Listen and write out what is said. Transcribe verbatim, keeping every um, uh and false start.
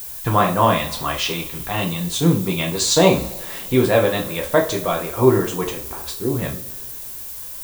To my annoyance, my shade companion soon began to sing. He was evidently affected by the odors which had passed through him.